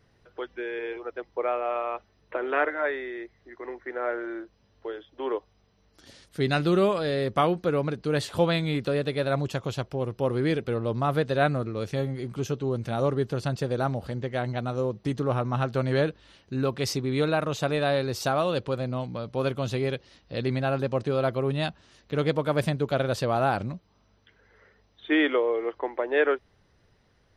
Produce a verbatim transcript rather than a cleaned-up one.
Después de una temporada tan larga y, y con un final pues duro. Final duro, eh, Pau, pero hombre, tú eres joven y todavía te quedarán muchas cosas por, por vivir, pero los más veteranos, lo decía incluso tu entrenador Víctor Sánchez del Amo, gente que han ganado títulos al más alto nivel, lo que se vivió en la Rosaleda el sábado, después de no poder conseguir eliminar al Deportivo de La Coruña, creo que pocas veces en tu carrera se va a dar, ¿no? Sí, lo, los compañeros